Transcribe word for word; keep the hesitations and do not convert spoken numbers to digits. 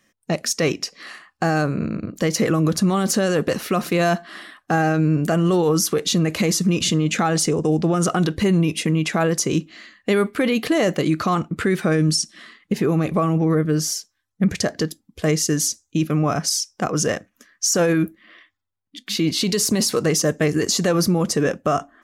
X date. Um, they take longer to monitor. They're a bit fluffier um, than laws, which in the case of neutron neutrality, or the, or the ones that underpin neutron neutrality, they were pretty clear that you can't improve homes if it will make vulnerable rivers in protected places even worse. That was it. So she she dismissed what they said. Basically, there was more to it, but